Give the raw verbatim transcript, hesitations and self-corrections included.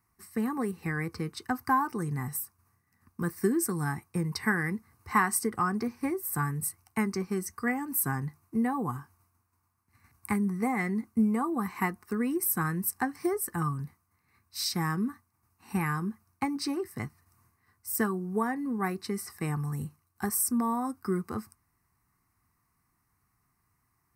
family heritage of godliness. Methuselah, in turn, passed it on to his sons and to his grandson, Noah. And then Noah had three sons of his own, Shem, Ham, and Japheth. So one righteous family, a small group of